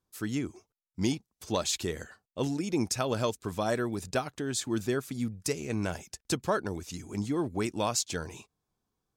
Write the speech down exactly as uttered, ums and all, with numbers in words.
For you, meet PlushCare, a leading telehealth provider with doctors who are there for you day and night to partner with you in your weight loss journey.